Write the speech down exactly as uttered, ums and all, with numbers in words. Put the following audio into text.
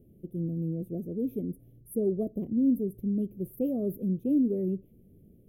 making their New Year's resolutions. So what that means is to make the sales in January,